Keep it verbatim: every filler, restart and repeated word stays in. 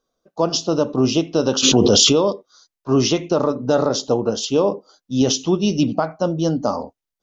Consta de projecte d'explotació, projecte de restauració i estudi d'impacte ambiental.